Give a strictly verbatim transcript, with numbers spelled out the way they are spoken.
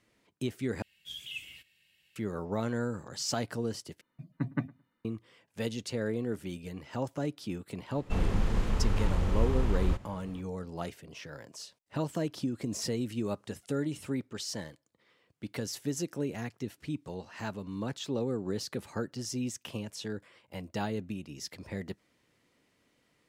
If you're if you're a runner or a cyclist, if you're vegetarian or vegan, Health I Q can help you to get a lower rate on your life insurance. Health I Q can save you up to thirty-three percent because physically active people have a much lower risk of heart disease, cancer, and diabetes compared to